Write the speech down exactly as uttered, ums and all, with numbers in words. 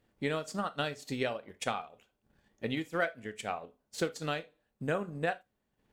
You know, it's not nice to yell at your child, and you threatened your child. So tonight, no net.